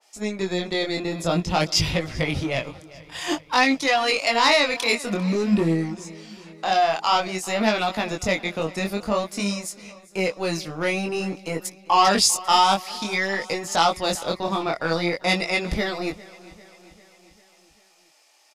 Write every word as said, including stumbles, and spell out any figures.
Listening to Them Damn Indians on Talk Jive Radio. I'm Kelly, and I have a case of the Mondays. Uh, obviously, I'm having all kinds of technical difficulties. It was raining its arse off here in southwest Oklahoma earlier, and, and apparently